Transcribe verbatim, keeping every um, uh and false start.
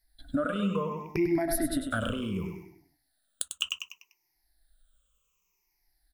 Noringo piny mar seche ariyo.